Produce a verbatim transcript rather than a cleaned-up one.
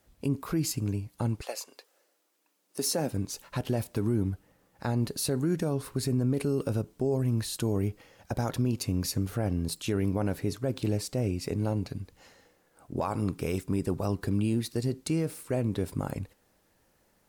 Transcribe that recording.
increasingly unpleasant. The servants had left the room, and Sir Rudolph was in the middle of a boring story about meeting some friends during one of his regular stays in London. One gave me the welcome news that a dear friend of mine